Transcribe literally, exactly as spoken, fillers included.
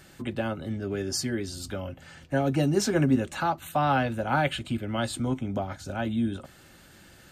Get down in the way the series is going. Now again, these are going to be the top five that I actually keep in my smoking box that I use.